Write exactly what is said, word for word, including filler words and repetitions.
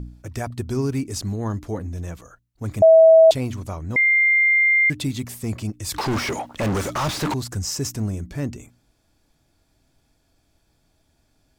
Adaptability is more important than ever. When can change without no strategic thinking is crucial, and with obstacles consistently impending,